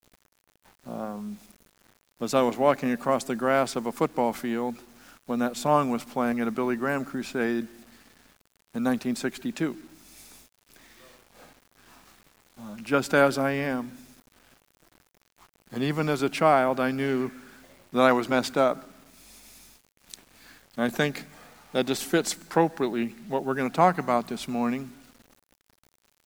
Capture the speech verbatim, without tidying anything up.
Um, as I was walking across the grass of a football field when that song was playing at a Billy Graham crusade in nineteen sixty-two. Uh, just as I am. And even as a child, I knew that I was messed up. And I think that just fits appropriately what we're going to talk about this morning.